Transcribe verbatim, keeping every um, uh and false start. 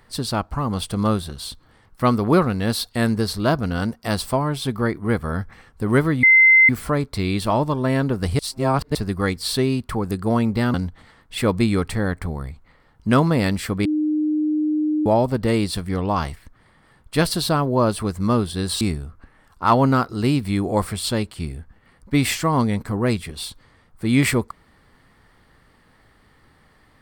This is our promise to Moses. From the wilderness and this Lebanon, as far as the great river, the river Euphrates, all the land of the Hittites to the great sea, toward the going down, shall be your territory. No man shall be all the days of your life. Just as I was with Moses, you, I will not leave you or forsake you. Be strong and courageous, for you shall